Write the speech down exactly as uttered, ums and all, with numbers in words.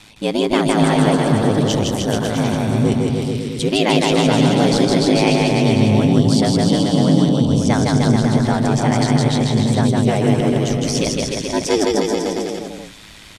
也列大家在很多的揣测和考虑。举例来说，因为是是 A I 模拟声音、模拟像像像到接下来是是是这样越来越多的出现。那这个